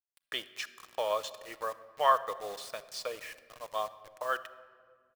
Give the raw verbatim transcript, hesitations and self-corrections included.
speech caused a remarkable sensation among the party.